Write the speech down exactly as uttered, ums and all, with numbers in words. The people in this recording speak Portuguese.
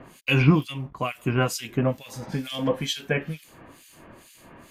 Ajuda-me, claro que eu já sei que eu não posso assinar uma ficha técnica.